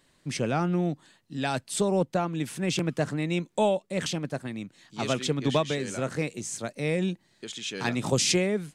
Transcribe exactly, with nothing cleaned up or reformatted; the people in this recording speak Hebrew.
שלנו לעצור אותם לפני שהם מתכננים או איך שהם מתכננים. אבל כשמדובר באזרחי ישראל, אני חושב